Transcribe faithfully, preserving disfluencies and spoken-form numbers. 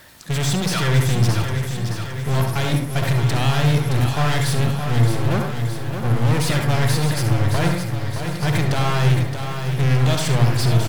Because there's so many scary things out there. Well, I, I can die in a car accident when I work, or a motorcycle accident because I'm on a bike. I can die in an industrial accident